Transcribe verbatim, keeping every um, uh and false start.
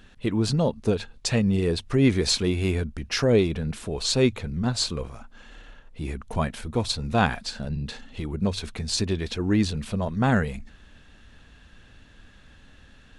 It was not that ten years previously he had betrayed and forsaken Maslova. He had quite forgotten that, and he would not have considered it a reason for not marrying.